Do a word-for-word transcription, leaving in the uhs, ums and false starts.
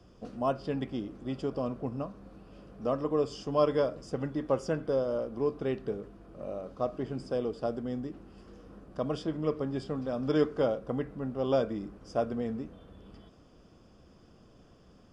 March ఎండ్కి reach అవుతాం అనుకుంటున్నాం. దాంట్లో కూడా సుమారుగా seventy percent growth rate corporation స్థాయిలో సాధ్యమైంది. కమర్షియల్ వింగ్లో పనిచేసినటువంటి అందరి యొక్క కమిట్మెంట్ వల్ల అది సాధ్యమైంది.